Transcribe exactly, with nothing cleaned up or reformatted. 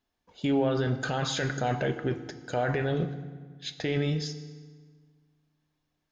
He was in constant contact with Cardinal Stienis.